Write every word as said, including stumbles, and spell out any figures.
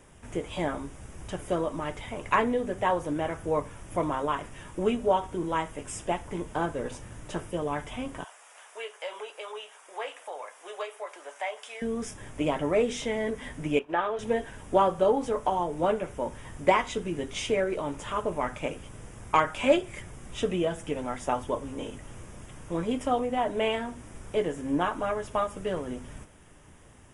him to fill up my tank. I knew that that was a metaphor for my life. We walk through life expecting others to fill our tank up. We, and we and we wait for it. We wait for it through the thank yous, the adoration, the acknowledgement. While those are all wonderful, that should be the cherry on top of our cake. Our cake should be us giving ourselves what we need. When he told me that, ma'am, it is not my responsibility